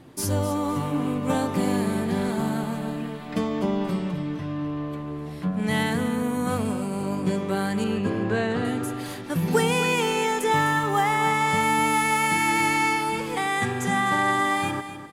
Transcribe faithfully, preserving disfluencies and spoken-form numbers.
So broken heart. Now all the bunny birds have wheeled away, and I